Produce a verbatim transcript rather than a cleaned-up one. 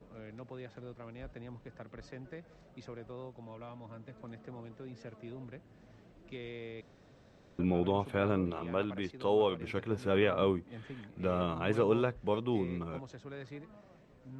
Eh, no podía ser de otra manera, teníamos que estar presentes y sobre todo, como hablábamos antes, con este momento de incertidumbre que الموضوع فعلا عمال بيتطور بشكل سريع قوي. ده عايز اقول لك برضو ان